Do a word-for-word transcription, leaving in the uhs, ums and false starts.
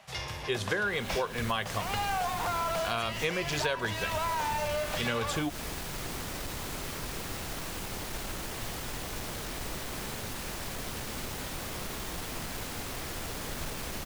is very important in my company. Um, image is everything. You know, it's who...